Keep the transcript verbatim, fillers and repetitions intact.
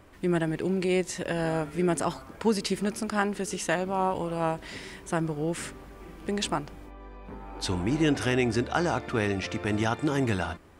wie man damit umgeht, äh, wie man es auch positiv nutzen kann für sich selber oder seinen Beruf. Bin gespannt. Zum Medientraining sind alle aktuellen Stipendiaten eingeladen.